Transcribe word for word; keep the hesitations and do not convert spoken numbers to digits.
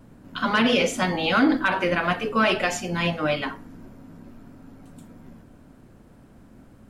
Amari esan nion arte dramatikoa ikasi nahi nuela.